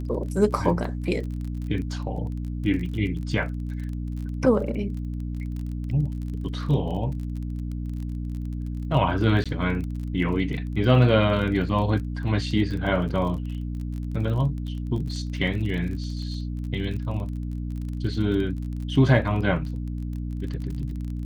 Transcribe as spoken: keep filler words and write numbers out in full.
多，只是口感变变稠，玉米玉米酱。对，嗯，不错哦。但我还是会喜欢油一点。你知道那个有时候会他们西式还有叫那个什么田园田园汤吗？就是蔬菜汤这样子。对对对对对。